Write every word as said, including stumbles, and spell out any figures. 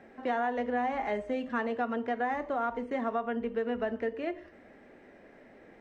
प्यारा लग रहा है, ऐसे ही खाने का मन कर रहा है, तो आप इसे हवा बंद डिब्बे में बंद करके